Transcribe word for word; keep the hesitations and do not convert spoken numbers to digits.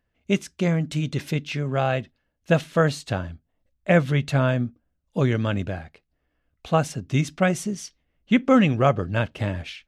It's guaranteed to fit your ride the first time, every time, or your money back. Plus, at these prices, you're burning rubber, not cash.